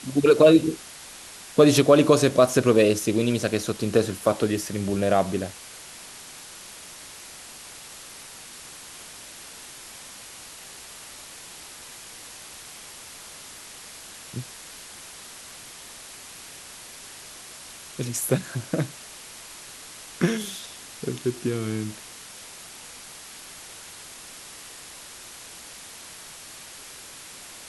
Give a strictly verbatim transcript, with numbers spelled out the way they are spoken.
Google- Quali, qua dice quali cose pazze proveresti, quindi mi sa che è sottinteso il fatto di essere invulnerabile. Triste. Effettivamente.